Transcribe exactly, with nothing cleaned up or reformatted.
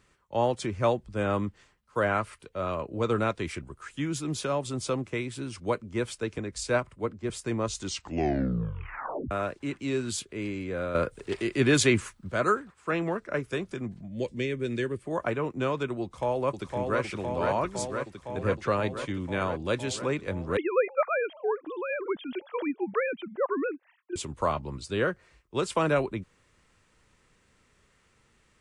all to help them craft uh, whether or not they should recuse themselves in some cases, what gifts they can accept, what gifts they must disclose. Uh, it is a uh, it, it is a f- better framework, I think, than what may have been there before. I don't know that it will call up the call congressional up, dogs call up, call that have tried call to now call legislate and regulate the highest court in the land, which is a co-equal branch of government. There's some problems there. Let's find out what. The-